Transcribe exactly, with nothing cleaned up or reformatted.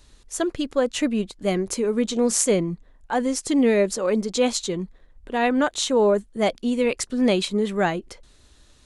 Some people attribute them to original sin, others to nerves or indigestion, but I am not sure that either explanation is right.